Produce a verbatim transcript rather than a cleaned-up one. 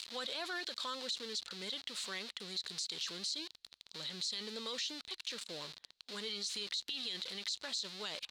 Whatever the congressman is permitted to frank to his constituency, let him send in the motion picture form when it is the expedient and expressive way.